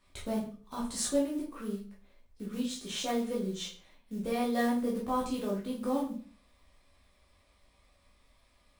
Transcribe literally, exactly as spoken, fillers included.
when, after swimming the creek, they reached the Shell village and there learned that the party had already gone.